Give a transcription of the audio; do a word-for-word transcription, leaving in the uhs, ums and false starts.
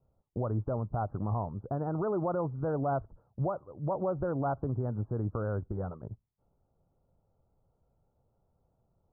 what he's done with Patrick Mahomes. And and really, what else is there left? What what was there left in Kansas City for Eric Bieniemy?